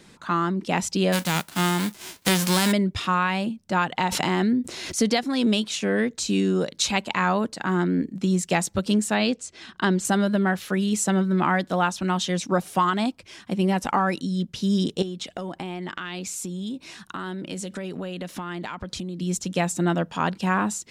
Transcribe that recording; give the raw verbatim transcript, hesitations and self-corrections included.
com, Gastio dot com. There's lemon pie dot f m. So definitely make sure to check out um, these guest booking sites. Um, some of them are free. Some of them are. The last one I'll share is Rephonic. I think that's R E P H O N I C, um, is a great way to find opportunities to guest on other podcasts.